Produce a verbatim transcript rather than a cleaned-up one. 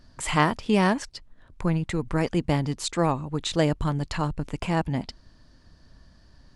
hat?" he asked, pointing to a brightly banded straw which lay upon the top of the cabinet.